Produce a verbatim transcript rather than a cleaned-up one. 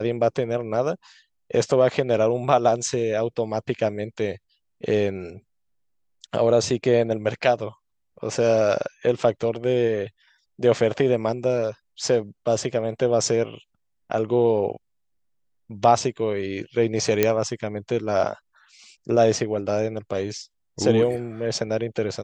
nadie va a tener nada, esto va a generar un balance automáticamente en, ahora sí que en el mercado. O sea, el factor de, de oferta y demanda se básicamente va a ser algo básico y reiniciaría básicamente la, la desigualdad en el país. Sería Uy, un escenario interesante.